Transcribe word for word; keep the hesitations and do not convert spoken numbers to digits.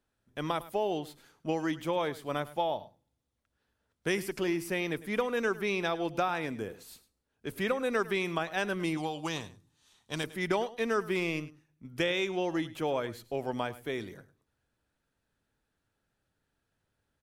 and my foes will rejoice when I fall. Basically, he's saying, if you don't intervene, I will die in this. If you don't intervene, my enemy will win. And if you don't intervene, they will rejoice over my failure.